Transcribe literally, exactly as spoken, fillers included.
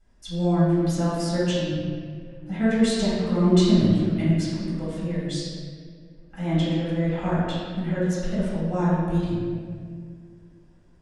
Sworn from self-searching, I heard her step grown timid from inexplicable fears. I entered her very heart and heard its pitiful, wild beating.